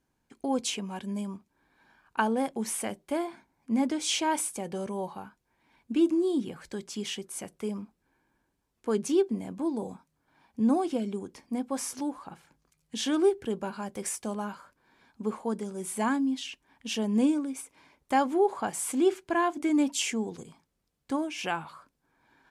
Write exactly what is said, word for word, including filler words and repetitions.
очі марним. Але усе те не до щастя дорога, бідніє, хто тішиться тим. Подібне було, Ноя люд не послухав, жили при багатих столах, виходили заміж, женились, та вуха слів правди не чули. То жах.